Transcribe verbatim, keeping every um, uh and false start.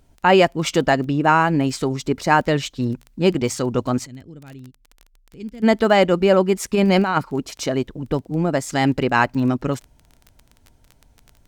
A jak už to tak bývá, nejsou vždy přátelští, někdy jsou dokonce neurvalí. V internetové době logicky nemá chuť čelit útokům ve svém privátním prostoru.